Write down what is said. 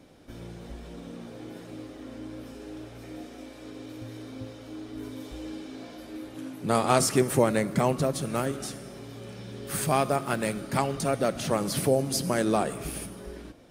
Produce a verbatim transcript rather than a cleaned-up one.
Now ask him for an encounter tonight. Father, an encounter that transforms my life.